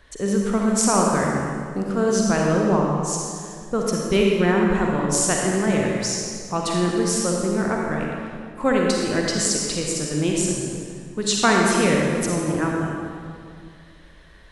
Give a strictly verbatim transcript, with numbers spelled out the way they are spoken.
is a Provençal garden, enclosed by low walls, built of big round pebbles set in layers, alternately sloping or upright, according to the artistic taste of the mason, which finds here its only outlet.